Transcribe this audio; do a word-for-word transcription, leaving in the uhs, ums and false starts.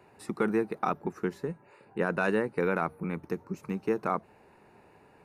शुक्र दिया कि आपको फिर से याद आ जाए कि अगर आपने अभी तक कुछ नहीं किया तो आप